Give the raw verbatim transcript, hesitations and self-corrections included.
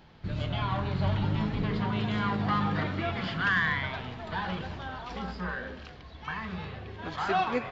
And now he's only two meters away now from the finish line. That is Mister Manny.